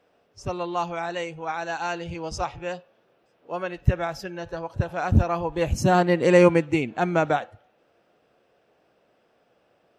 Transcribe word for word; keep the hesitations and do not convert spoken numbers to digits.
صلى الله عليه وعلى آله وصحبه ومن اتبع سنته واقتفى أثره بإحسان إلى يوم الدين. أما بعد،